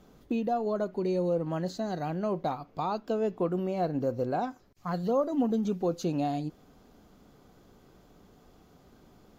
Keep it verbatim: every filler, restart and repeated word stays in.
ஸ்பீடாக ஓடக்கூடிய ஒரு மனுஷன் ரன் அவுட்டா, பார்க்கவே கொடுமையாக இருந்ததில்ல. அதோடு முடிஞ்சு போச்சுங்க.